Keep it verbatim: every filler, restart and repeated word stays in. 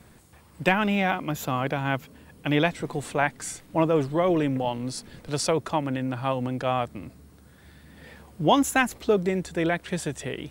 Down here at my side I have an electrical flex, one of those rolling ones that are so common in the home and garden. Once that's plugged into the electricity,